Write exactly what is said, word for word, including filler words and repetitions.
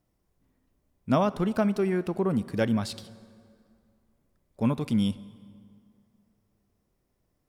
名は鳥上というところに下りましき。この時に